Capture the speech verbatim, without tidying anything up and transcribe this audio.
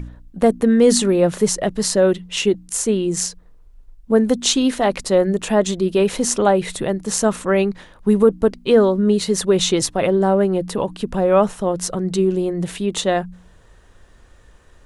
that the misery of this episode should cease. When the chief actor in the tragedy gave his life to end the suffering, we would but ill meet his wishes by allowing it to occupy our thoughts unduly in the future.